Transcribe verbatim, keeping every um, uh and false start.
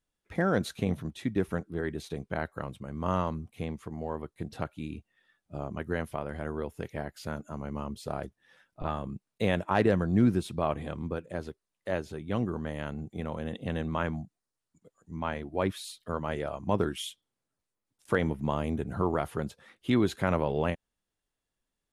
parents came from two different, very distinct backgrounds. My mom came from more of a Kentucky, uh, my grandfather had a real thick accent on my mom's side. Um, and I never knew this about him, but as a, as a younger man, you know, and, and in my, my wife's or my uh, mother's frame of mind and her reference, he was kind of a